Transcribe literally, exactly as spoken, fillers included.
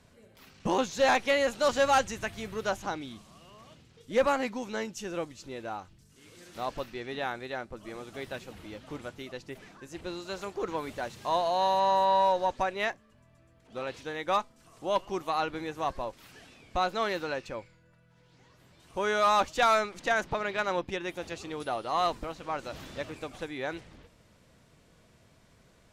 Boże, jak ja nie zdążę walczyć z takimi brudasami. Jebany gówno, nic się zrobić nie da. No, podbiję, wiedziałem, wiedziałem, podbiję. Może go i taś odbije. Kurwa, ty i taś, ty jesteś bezużyteczną kurwą i taś. O, o, łapanie. Doleci do niego. Ło, kurwa, ale by mnie złapał. Pa, znowu nie doleciał. Chuj, o, chciałem, chciałem z Pomerangana mu pierdyknąć, a się nie udało. O, proszę bardzo, jakoś to przebiłem.